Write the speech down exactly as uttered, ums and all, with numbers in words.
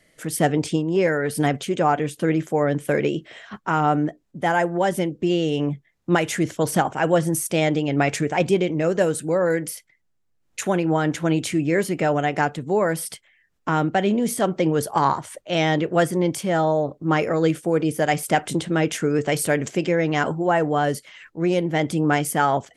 for seventeen years, and I have two daughters, thirty-four and thirty, um, that I wasn't being my truthful self. I wasn't standing in my truth. I didn't know those words twenty-one, twenty-two years ago when I got divorced, um, but I knew something was off. And it wasn't until my early forties that I stepped into my truth. I started figuring out who I was, reinventing myself.